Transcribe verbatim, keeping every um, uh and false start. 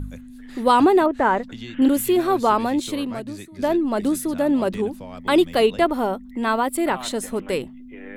वामन अवतार नृसिंह वामन श्री मधुसूदन मधुसूदन मधू आणि कैटभ नावाचे राक्षस होते.